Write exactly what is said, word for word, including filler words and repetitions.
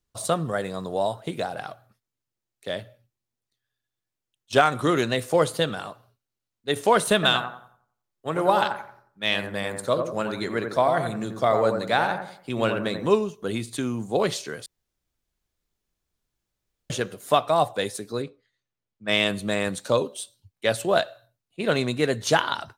some writing on the wall. He got out. Okay. John Gruden, they forced him out. They forced him out. Wonder why. Man's man's coach wanted to get rid of Carr. He knew Carr wasn't the guy. He wanted to make moves, but he's too boisterous. To fuck off, basically. Man's man's coach. Guess what? He don't even get a job.